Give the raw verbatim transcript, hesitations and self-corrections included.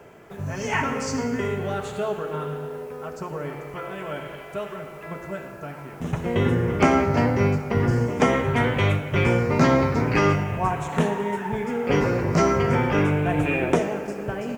And soon to watch Delbert on October eighth. But anyway, Delbert McClinton, thank you. Watch Clinton here, like the night.